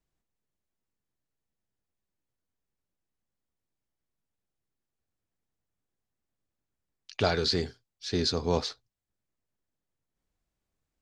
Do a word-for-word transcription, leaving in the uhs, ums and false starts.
Claro, sí, sí, sos vos.